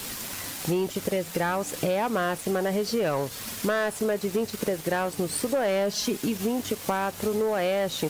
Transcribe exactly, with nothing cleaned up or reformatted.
vinte e três graus é a máxima na região. Máxima de vinte e três graus no sudoeste e vinte e quatro no oeste,